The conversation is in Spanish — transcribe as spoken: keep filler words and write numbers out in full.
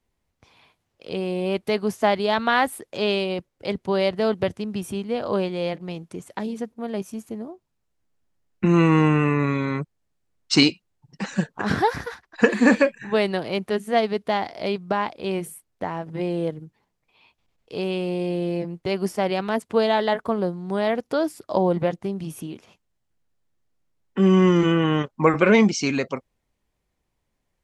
Eh, ¿te gustaría más eh, el poder de volverte invisible o el leer mentes? Ay, esa tú me la hiciste, ¿no? Mm, sí. Bueno, entonces ahí, beta- ahí va esta. A ver, em, ¿te gustaría más poder hablar con los muertos o volverte invisible? Mm, volverme invisible,